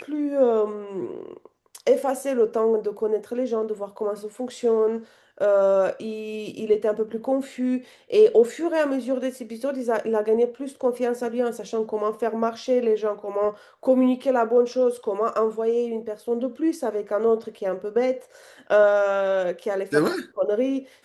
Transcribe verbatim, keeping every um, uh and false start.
plus euh, effacé le temps de connaître les gens, de voir comment ça fonctionne. Euh, il, il était un peu plus confus. Et au fur et à mesure des épisodes, il a, il a gagné plus de confiance en lui en sachant comment faire marcher les gens, comment communiquer la bonne chose, comment envoyer une personne de plus avec un autre qui est un peu bête, euh, qui allait C'est faire vrai? des conneries.